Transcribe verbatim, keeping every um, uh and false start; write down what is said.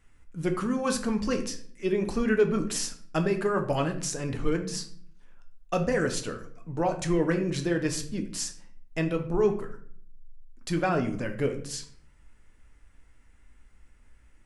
The crew was complete. It included a boots, a maker of bonnets and hoods, a barrister brought to arrange their disputes, and a broker to value their goods.